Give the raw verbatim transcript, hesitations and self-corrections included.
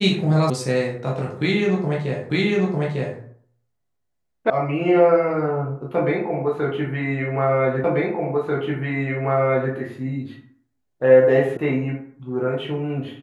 E com relação a você, tá tranquilo? Como é que é? Tranquilo? Como é que é? A minha, eu também, como você, eu tive uma, também, como você, eu tive uma G T X, é, D S T I durante uns